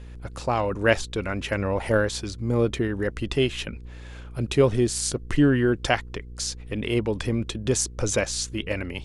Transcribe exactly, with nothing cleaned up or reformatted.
A cloud rested on General Harris's military reputation until his superior tactics enabled him to dispossess the enemy.